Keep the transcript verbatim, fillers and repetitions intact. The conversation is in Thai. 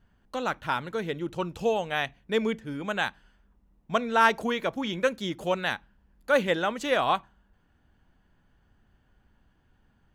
ก็หลักฐานมันก็เห็นอยู่ทนโทษไงในมือถือมันอ่ะมันไลน์คุยกับผู้หญิงตั้งกี่คนน่ะก็เห็นแล้วไม่ใช่หรอ